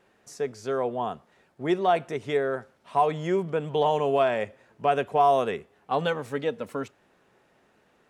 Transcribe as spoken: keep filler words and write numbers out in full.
six zero one. We'd like to hear how you've been blown away by the quality. I'll never forget the first